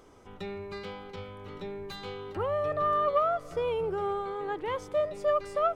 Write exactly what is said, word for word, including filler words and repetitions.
When I was single, I dressed in silk so